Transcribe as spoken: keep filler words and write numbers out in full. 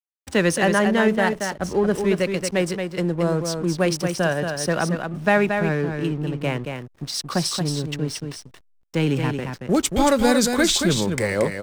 And I know that of all the food that gets made in the world, we waste a third. So I'm very pro eating them again and just questioning your choice of daily habit. Which part of that is questionable, Gail?